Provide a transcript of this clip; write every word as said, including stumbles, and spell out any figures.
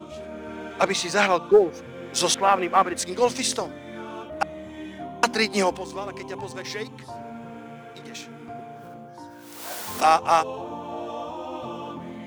aby si zahral golf so slávnym americkým golfistom. A tri dní ho pozval, a keď ťa pozve šejk, ideš. A, a